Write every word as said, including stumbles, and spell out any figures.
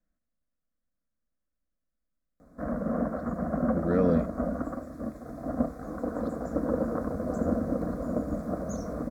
Really?